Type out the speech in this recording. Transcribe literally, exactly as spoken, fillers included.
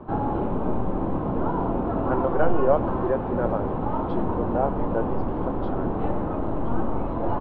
Hanno grandi occhi diretti in avanti, circondati da dischi facciali.